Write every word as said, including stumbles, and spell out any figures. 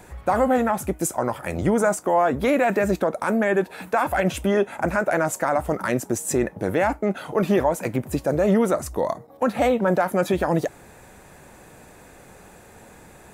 Darüber hinaus gibt es auch noch einen User Score. Jeder, der sich dort anmeldet, darf ein Spiel anhand einer Skala von eins bis zehn bewerten und hieraus ergibt sich dann der User Score. Und hey, man darf natürlich auch nicht